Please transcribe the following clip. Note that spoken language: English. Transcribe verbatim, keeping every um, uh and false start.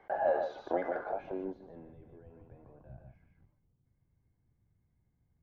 has repercussions in neighboring Bangladesh.